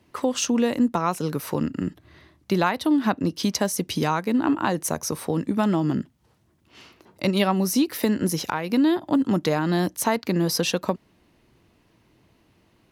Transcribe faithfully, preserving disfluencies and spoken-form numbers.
Musikhochschule in Basel gefunden. Die Leitung hat Nikita Sepiagin am Altsaxophon übernommen. In ihrer Musik finden sich eigene und moderne zeitgenössische Kompositionen.